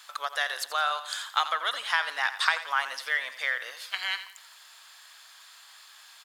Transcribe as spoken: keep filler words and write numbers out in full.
talk about that as well. Um, but really having that pipeline is very imperative. Mm-hmm.